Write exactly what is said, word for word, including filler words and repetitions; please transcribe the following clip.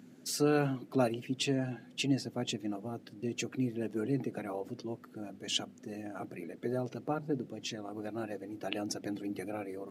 să clarifice cine se face vinovat de ciocnirile violente care au avut loc pe șapte aprilie. Pe de altă parte, după ce la guvernare a venit Alianța pentru Integrare